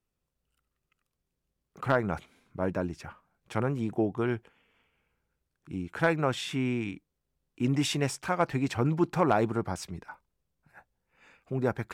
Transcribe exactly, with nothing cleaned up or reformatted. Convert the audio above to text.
크라잉넛 말 달리자. 저는 이 곡을 이 크라잉넛이 인디씬의 스타가 되기 전부터 라이브를 봤습니다. 홍대 앞에